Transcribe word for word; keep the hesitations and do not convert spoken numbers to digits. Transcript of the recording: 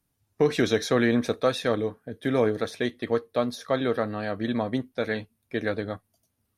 Põhjuseks oli ilmselt asjaolu, et Ülo juurest leiti kott Ants Kaljuranna ja Vilma Vinteri kirjadega.